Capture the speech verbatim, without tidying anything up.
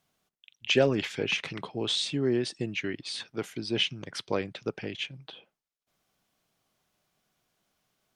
Jellyfish can cause serious injuries, the physician explained to the patient.